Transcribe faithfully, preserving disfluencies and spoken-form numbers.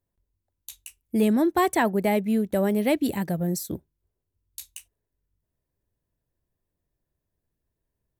Lemon fata guda biyu da wani rabi a gabansu.